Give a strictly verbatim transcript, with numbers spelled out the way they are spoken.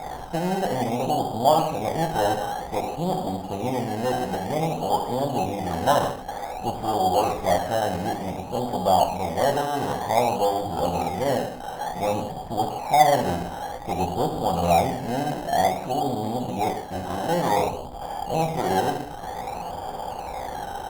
Food and eating water and liquor that can't be created to live the beginning or ending in another. Before we work that time, you need to think about whenever the call goes over here, then what's happening to get this one right, you actually need to get to the literal answer is